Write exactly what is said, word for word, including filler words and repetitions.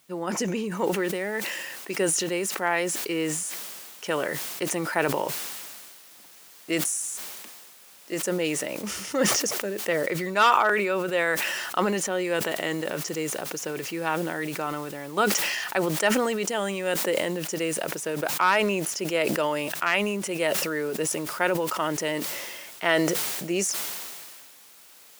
who want to be over there because today's prize is killer. It's incredible. It's it's amazing. Let's just put it there. If you're not already over there, I'm going to tell you at the end of today's episode. If you haven't already gone over there and looked, I will definitely be telling you at the end of today's episode, but I need to get going. I need to get through this incredible content, and these